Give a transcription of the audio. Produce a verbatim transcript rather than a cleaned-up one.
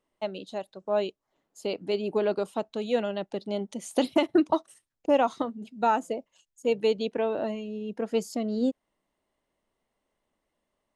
Emi, certo poi se vedi quello che ho fatto io non è per niente estremo, però di base se vedi i pro ehm, i professioni